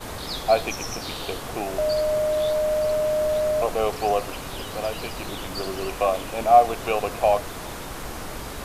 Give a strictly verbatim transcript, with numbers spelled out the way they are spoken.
I think it could be so cool. I don't know if we'll ever see it, but I think it would be really, really fun. And I would build a cock